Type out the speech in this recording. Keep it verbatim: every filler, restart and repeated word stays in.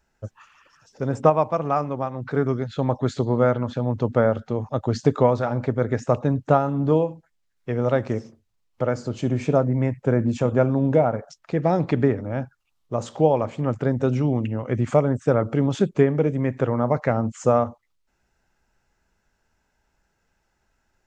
Se ne stava parlando, ma non credo che insomma questo governo sia molto aperto a queste cose, anche perché sta tentando, e vedrai che presto ci riuscirà di mettere, diciamo, di allungare, che va anche bene, eh, la scuola fino al trenta giugno e di farla iniziare al primo settembre, di mettere una vacanza